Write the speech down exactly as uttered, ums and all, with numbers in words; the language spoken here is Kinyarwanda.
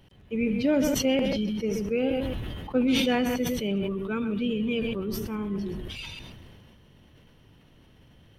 Ibi byose byitezwe ko bizasesengurwa muri iyi nteko rusange.